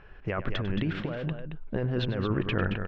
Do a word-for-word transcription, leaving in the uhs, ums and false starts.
The opportunity fled and has never returned.